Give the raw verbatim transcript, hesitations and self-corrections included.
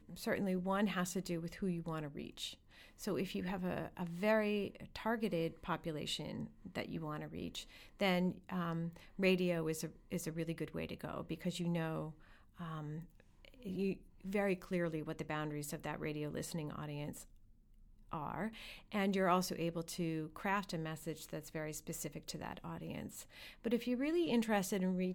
certainly one has to do with who you want to reach. So if you have a, a very targeted population that you want to reach, then um, radio is a is a really good way to go, because you know um, you very clearly what the boundaries of that radio listening audience are, and you're also able to craft a message that's very specific to that audience. But if you're really interested in re-